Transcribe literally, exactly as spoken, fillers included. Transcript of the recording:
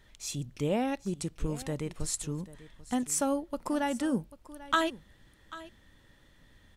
She dared me to prove that it was true, and so what could I do? I...